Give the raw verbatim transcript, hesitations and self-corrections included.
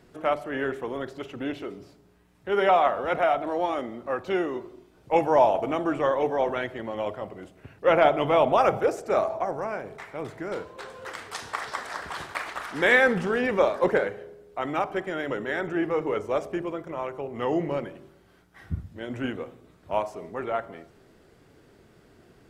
The past three years for Linux distributions. Here they are, Red Hat number one or two overall. The numbers are overall ranking among all companies. Red Hat, Novell, Monte Vista, all right, that was good. Mandriva, okay, I'm not picking anybody. Mandriva, who has less people than Canonical, no money. Mandriva, awesome. Where's Acme?